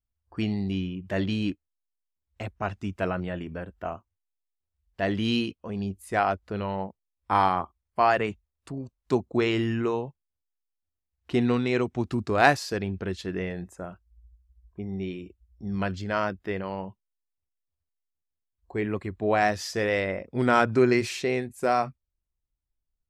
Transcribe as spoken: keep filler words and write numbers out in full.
Quindi da lì è partita la mia libertà. Da lì ho iniziato, no, a fare tutto quello che non ero potuto essere in precedenza. Quindi immaginate, no, quello che può essere una adolescenza